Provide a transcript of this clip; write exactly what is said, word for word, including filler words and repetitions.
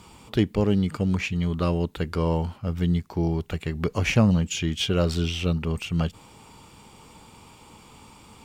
Do tej pory nikomu się nie udało tego wyniku tak jakby osiągnąć, czyli trzy razy z rzędu otrzymać